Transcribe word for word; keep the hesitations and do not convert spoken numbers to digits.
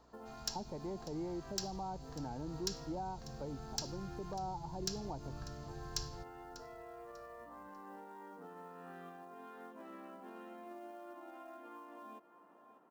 haka dai kare ta zama tunanin dukiya, bai ci abinci ba har yunwa ta